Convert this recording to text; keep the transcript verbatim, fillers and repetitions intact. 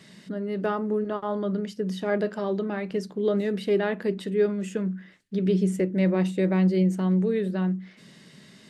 Hani ben bunu almadım, işte dışarıda kaldım, herkes kullanıyor, bir şeyler kaçırıyormuşum gibi hissetmeye başlıyor bence insan. Bu yüzden